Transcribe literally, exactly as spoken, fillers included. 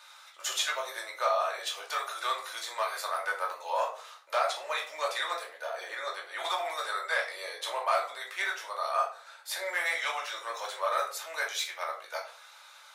조치를 받게 되니까 예, 절대로 그런 거짓말 해서는 안 된다는 거. 나 정말 이쁜 것 같아. 이런 건 됩니다. 예, 이런 건 됩니다. 요거도 먹는 건 되는데 예, 정말 많은 분들에게 피해를 주거나 생명에 위협을 주는 그런 거짓말은 삼가해 주시기 바랍니다.